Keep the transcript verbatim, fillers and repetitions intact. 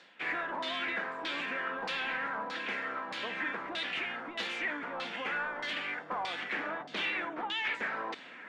Could hold you to the world, but we could keep you to your word. Or could be worse.